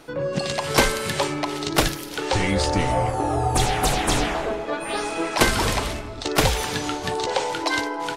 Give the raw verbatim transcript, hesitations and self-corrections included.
Tasty.